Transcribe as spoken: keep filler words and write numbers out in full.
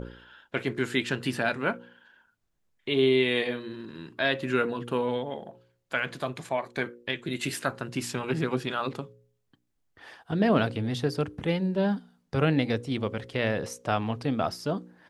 perché in Pure Fiction ti serve. E eh, ti giuro, è molto, veramente tanto forte e quindi ci sta tantissimo che sia così in alto. A me è una che invece sorprende, però è negativo perché sta molto in basso,